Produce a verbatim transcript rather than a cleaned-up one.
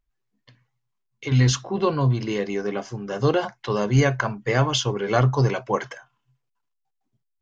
El escudo nobiliario de la fundadora todavía campeaba sobre el arco de la puerta.